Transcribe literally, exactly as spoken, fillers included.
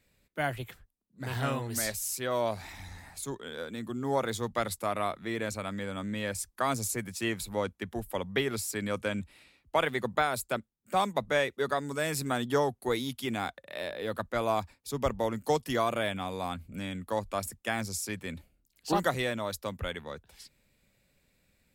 Patrick Mahomes. Mahomes, joo. Su, niin kuin nuori superstara, viisisataa miljoonan mies. Kansas City Chiefs voitti Buffalo Billsin, joten pari viikon päästä Tampa Bay, joka on muuten ensimmäinen joukkue ikinä, joka pelaa Super Bowlin kotiareenallaan, niin kohtaa sitten Kansas Cityn. Kuinka Sat... hienoa olisi Tom Brady voittaisi?